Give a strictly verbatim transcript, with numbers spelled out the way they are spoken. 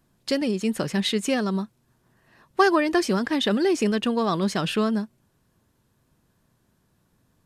真的已经走向世界了吗？外国人都喜欢看什么类型的中国网络小说呢？